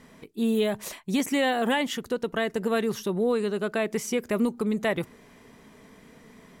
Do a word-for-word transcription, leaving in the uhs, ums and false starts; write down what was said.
И если раньше кто-то про это говорил, что ой, это какая-то секта, много комментариев.